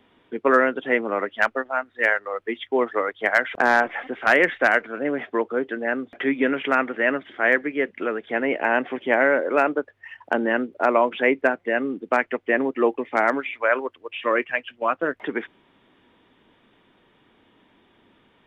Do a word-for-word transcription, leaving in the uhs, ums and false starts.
people around the time, a lot of camper vans there, a lot of beachgoers, a lot of cars. Uh, the fire started anyway, broke out, and then two units landed then of the fire brigade, Letterkenny and Fulcar landed. And then alongside that then, they backed up then with local farmers as well, with, with slurry tanks of water to be